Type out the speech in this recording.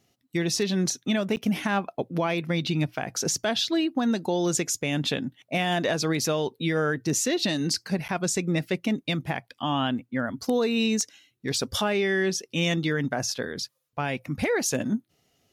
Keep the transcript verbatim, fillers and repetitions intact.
Your decisions, you know, they can have wide-ranging effects, especially when the goal is expansion. And as a result, your decisions could have a significant impact on your employees, your suppliers, and your investors. By comparison,